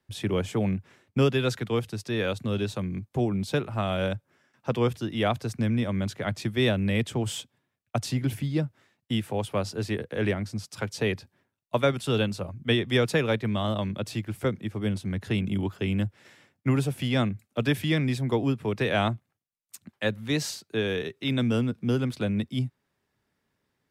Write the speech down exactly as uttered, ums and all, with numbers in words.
situationen. Noget af det, der skal drøftes, det er også noget af det, som Polen selv har, øh, har drøftet i aftes, nemlig om man skal aktivere NATO's artikel fire i Forsvarsalliancens traktat. Og hvad betyder den så? Vi har jo talt rigtig meget om artikel fem i forbindelse med krigen i Ukraine. Nu er det så firen. Og det firen ligesom går ud på, det er, at hvis øh, en af med- medlemslandene i